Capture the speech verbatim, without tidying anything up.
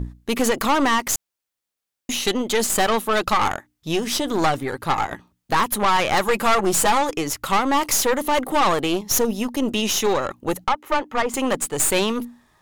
Because at CarMax, you shouldn't just settle for a car. You should love your car. That's why every car we sell is CarMax certified quality, so you can be sure with upfront pricing that's the same